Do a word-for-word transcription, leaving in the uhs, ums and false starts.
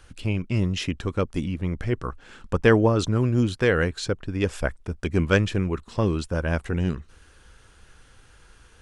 came in, she took up the evening paper, but there was no news there except to the effect that the convention would close that afternoon.